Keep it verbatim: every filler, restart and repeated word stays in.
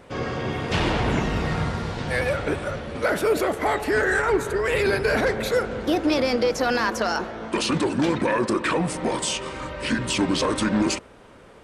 Lass uns sofort hier raus, du elende Hexe! Gib mir den Detonator. Das sind doch nur ein paar alte Kampfbots. Jeden zu beseitigen muss